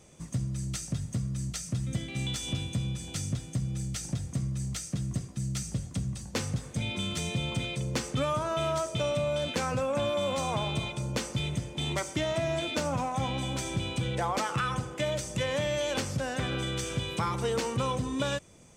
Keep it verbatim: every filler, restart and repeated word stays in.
Roto el calor, me pierdo y ahora aunque quiera ser fácil no me